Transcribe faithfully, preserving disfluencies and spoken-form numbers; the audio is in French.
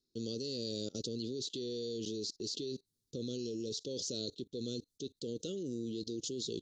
Je me demandais, euh, à ton niveau, est-ce que je, est-ce que pas mal le sport, ça occupe pas mal tout ton temps ou il y a d'autres choses euh,